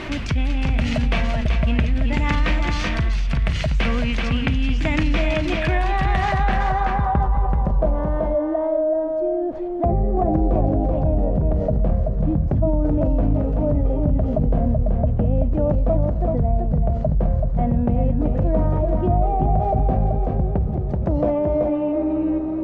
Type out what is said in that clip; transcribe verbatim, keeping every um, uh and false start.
pretend, boy, you knew that I was shy, so you teased and made me cry.